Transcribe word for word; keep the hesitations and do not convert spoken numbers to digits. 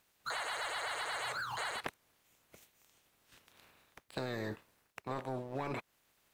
Okay, level one